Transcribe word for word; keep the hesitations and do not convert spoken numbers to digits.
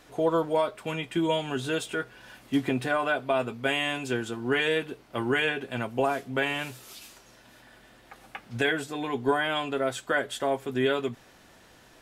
Quarter watt twenty-two ohm resistor. You can tell that by the bands. There's a red, a red, and a black band. There's the little ground that I scratched off of the other.